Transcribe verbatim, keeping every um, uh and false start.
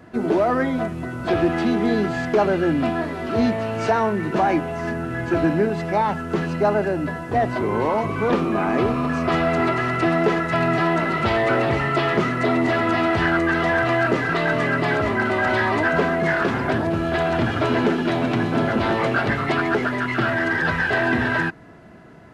Worry to the T V skeleton. Eat sound bites to the newscast skeleton. That's all. Good night.